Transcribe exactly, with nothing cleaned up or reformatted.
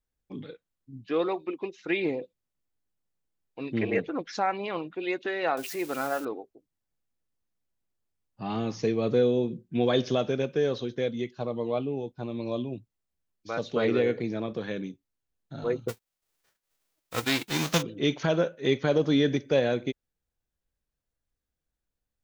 जो लोग बिल्कुल फ्री है उनके लिए हम्म। तो नुकसान ही है, उनके लिए तो ये आलसी ही बना रहा है लोगों को। हाँ सही बात है, वो मोबाइल चलाते रहते हैं और सोचते हैं यार ये खाना मंगवा लूं वो खाना मंगवा लूं, सब बस तो आ वही ही जाएगा, वही कहीं जाना तो है नहीं। वही हाँ। तो। अभी मतलब हम्म। एक फायदा एक फायदा तो ये दिखता है यार कि